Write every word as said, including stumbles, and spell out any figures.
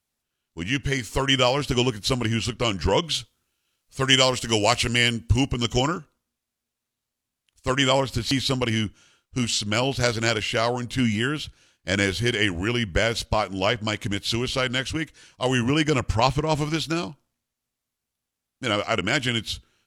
Would you pay thirty dollars to go look at somebody who's hooked on drugs? thirty dollars to go watch a man poop in the corner? thirty dollars to see somebody who, who smells, hasn't had a shower in two years, and has hit a really bad spot in life, might commit suicide next week? Are we really going to profit off of this now? You know, I'd imagine it's